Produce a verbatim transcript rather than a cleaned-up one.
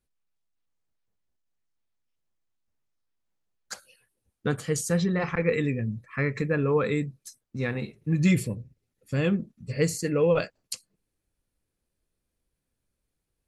ما تحسهاش اللي هي حاجه إليجنت، حاجه كده اللي هو ايه، يعني نضيفه. فاهم؟ تحس اللي هو